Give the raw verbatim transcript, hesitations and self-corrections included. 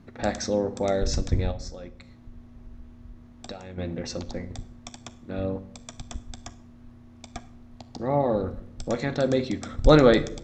Paxel requires something else like diamond or something. No. Roar. Why can't I make you? Well, anyway.